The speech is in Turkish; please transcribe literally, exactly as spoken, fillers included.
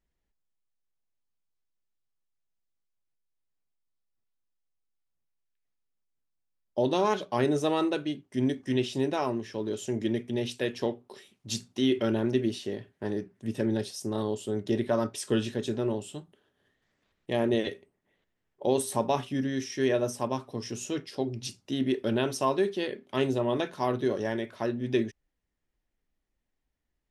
O da var. Aynı zamanda bir günlük güneşini de almış oluyorsun. Günlük güneş de çok ciddi, önemli bir şey. Hani vitamin açısından olsun, geri kalan psikolojik açıdan olsun. Yani o sabah yürüyüşü ya da sabah koşusu çok ciddi bir önem sağlıyor ki aynı zamanda kardiyo, yani kalbi de